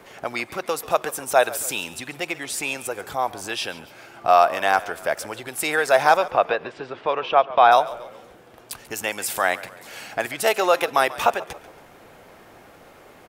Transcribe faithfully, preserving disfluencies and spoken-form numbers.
And we put those puppets inside of scenes. You can think of your scenes like a composition uh, in After Effects. And what you can see here is I have a puppet. This is a Photoshop file. His name is Frank. And if you take a look at my puppet